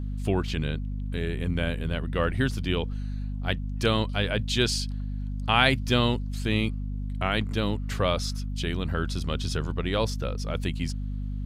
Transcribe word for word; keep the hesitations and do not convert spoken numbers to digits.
fortunate in that in that regard. Here's the deal. I don't I, I just I don't think I don't trust Jalen Hurts as much as everybody else does. I think he's